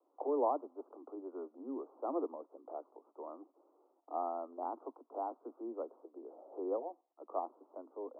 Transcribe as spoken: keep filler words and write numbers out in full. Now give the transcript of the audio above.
CoreLogic just completed a review of some of the most impactful storms. Um, natural catastrophes like severe hail across the central